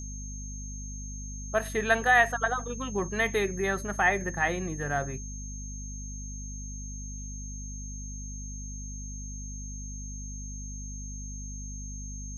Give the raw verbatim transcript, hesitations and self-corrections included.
पर श्रीलंका ऐसा लगा बिल्कुल घुटने टेक दिए, उसने फाइट दिखाई ही नहीं जरा भी।